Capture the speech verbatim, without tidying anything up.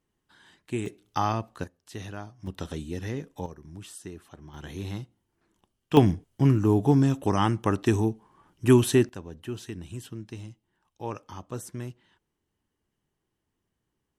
کہ آپ کا چہرہ متغیر ہے اور مجھ سے فرما رہے ہیں تم ان لوگوں میں قرآن پڑھتے ہو جو اسے توجہ سے نہیں سنتے ہیں اور آپس میں